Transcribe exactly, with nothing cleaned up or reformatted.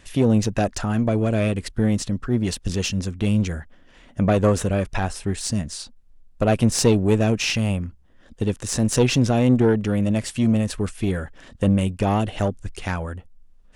feelings at that time by what I had experienced in previous positions of danger, and by those that I have passed through since. But I can say without shame that if the sensations I endured during the next few minutes were fear, then may God help the coward.